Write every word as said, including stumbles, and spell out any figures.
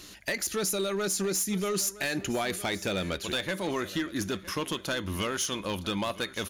Express L R S receivers and Wi-Fi telemetry. What I have over here is the prototype version of the Matek F